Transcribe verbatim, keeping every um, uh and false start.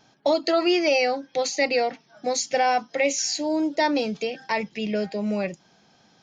Otro video posterior mostraba presuntamente al piloto muerto.